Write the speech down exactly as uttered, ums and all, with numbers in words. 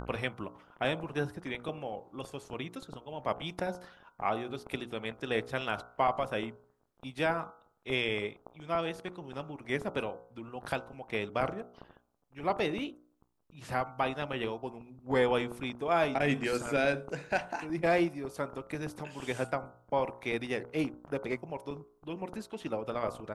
Por ejemplo, hay hamburguesas que tienen como los fosforitos, que son como papitas, hay otros que literalmente le echan las papas ahí y ya. Eh, y una vez me comí una hamburguesa, pero de un local como que del barrio. Yo la pedí y esa vaina me llegó con un huevo ahí frito. Ay, Ay, Dios Dios santo. santo. Yo dije, ay, Dios santo, ¿qué es esta hamburguesa tan porquería? Ey, le pegué como dos, dos mordiscos y la boté a la basura.